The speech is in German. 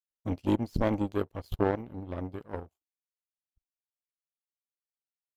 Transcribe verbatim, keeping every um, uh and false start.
und Lebenswandel der Pastoren im Lande auf.